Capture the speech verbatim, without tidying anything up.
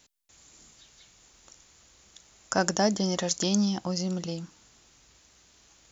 когда день рождения у земли